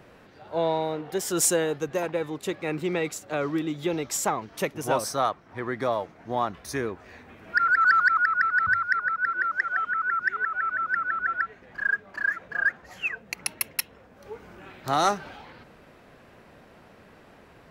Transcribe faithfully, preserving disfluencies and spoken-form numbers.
Uh, this is uh, the Daredevil chick, and he makes a really unique sound. Check this What's out. What's up? Here we go. One, two. Huh?